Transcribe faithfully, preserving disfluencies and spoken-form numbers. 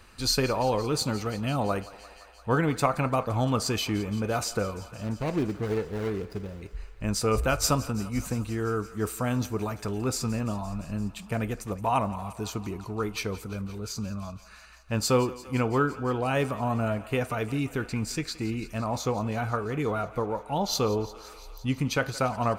just say to all our listeners right now, like, we're going to be talking about the homeless issue in Modesto and probably the greater area today. And so if that's something that you think your your friends would like to listen in on and kind of get to the bottom of, this would be a great show for them to listen in on. And so, you know, we're we're live on uh, K F I V thirteen sixty and also on the iHeartRadio app, but we're also, you can check us out on our